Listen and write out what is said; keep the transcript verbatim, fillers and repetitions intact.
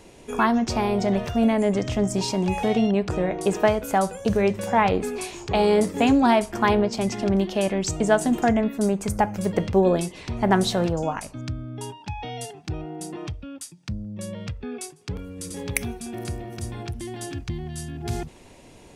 Climate change and the clean energy transition, including nuclear, is by itself a great prize. And FameLive Climate Change Communicators is also important for me to step with the bullying, and I'm showing you why.